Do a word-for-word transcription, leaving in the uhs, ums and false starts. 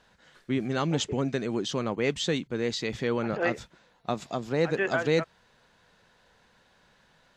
We, I mean, I'm responding to what's on a website by the S F L, and I've, I've, I've read it. I've read.